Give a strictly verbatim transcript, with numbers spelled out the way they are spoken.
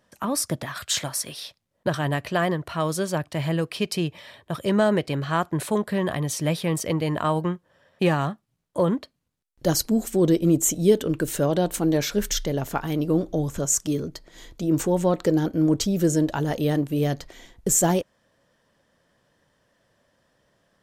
Ausgedacht, schloss ich. Nach einer kleinen Pause sagte Hello Kitty, noch immer mit dem harten Funkeln eines Lächelns in den Augen: Ja, und? Das Buch wurde initiiert und gefördert von der Schriftstellervereinigung Authors Guild. Die im Vorwort genannten Motive sind aller Ehren wert. Es sei